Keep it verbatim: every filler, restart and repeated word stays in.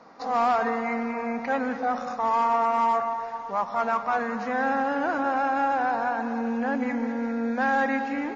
صال كالفخار وخلق الجان من مارج